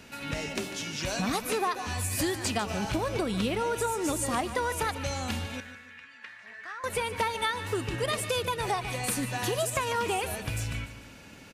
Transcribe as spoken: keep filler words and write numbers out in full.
まずは数値がほとんどイエローゾーンの斉藤さん。顔全体がふっくらしていたのがすっきりしたようです。